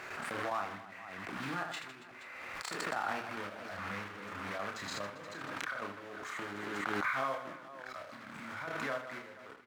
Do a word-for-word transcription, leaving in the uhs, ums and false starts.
for wine, but you actually took that idea and made it a reality. So I'd love to kind of walk through how uh, you had the idea